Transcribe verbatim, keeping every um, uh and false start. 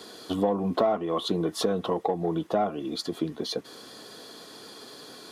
Volontarios in le centro communitari iste fin de semana.